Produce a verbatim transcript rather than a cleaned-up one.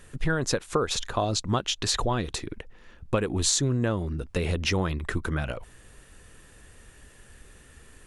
appearance at first caused much disquietude, but it was soon known that they had joined Cucumetto.